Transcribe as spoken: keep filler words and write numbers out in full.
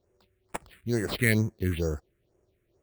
You know, your skin is your